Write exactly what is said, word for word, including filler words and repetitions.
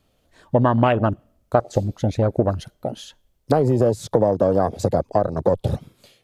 oman maailman katsomuksensa ja kuvansa kanssa. Näin siis Esko Valtao ja sekä Arno Kotro.